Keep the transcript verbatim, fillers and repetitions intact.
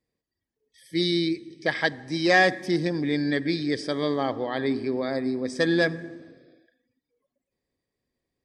في تحدياتهم للنبي صلى الله عليه وآله وسلم